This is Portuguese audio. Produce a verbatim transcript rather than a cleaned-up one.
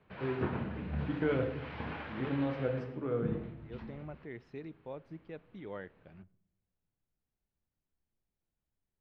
Fica, fica no nosso nariz cruel aí. Eu tenho uma terceira hipótese que é pior, cara.